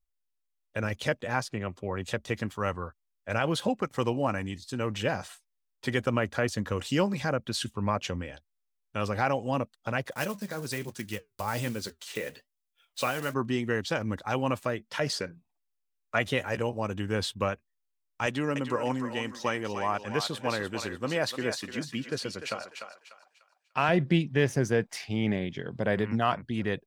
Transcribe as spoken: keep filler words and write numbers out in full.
And I kept asking him for it. He kept taking forever. And I was hoping for the one. I needed to know Jeff to get the Mike Tyson coat. He only had up to Super Macho Man. And I was like, I don't want to, and I, I don't think I was able to get by him as a kid. So I remember being very upset. I'm like, I want to fight Tyson. I can't, I don't want to do this, but I do remember, I do remember owning the game, playing it a lot. And this was one of your visitors. Let me ask you this. Did you beat this as a child? I beat this as a teenager, but I did not beat it